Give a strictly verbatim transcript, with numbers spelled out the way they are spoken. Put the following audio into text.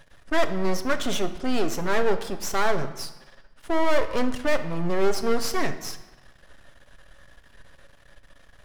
Threaten as much as you please, and I will keep silence, for in threatening there is no sense.